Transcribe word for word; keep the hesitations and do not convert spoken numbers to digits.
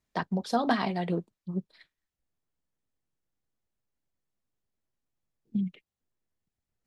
tập một số bài là được. Ừ.